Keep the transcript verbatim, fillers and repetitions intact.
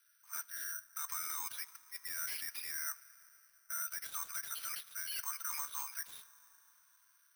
Aber laut Wikipedia steht hier äh, sechstausendachthundertfünfzig und Amazon sechs.